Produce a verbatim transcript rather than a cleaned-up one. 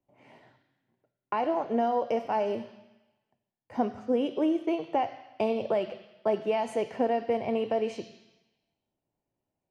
I don't know if I completely think that any, like, like, yes, it could have been anybody. She,